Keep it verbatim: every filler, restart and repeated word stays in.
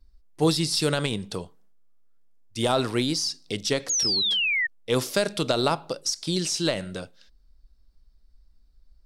Posizionamento di Al Ries e Jack Truth è offerto dall'app Skillsland.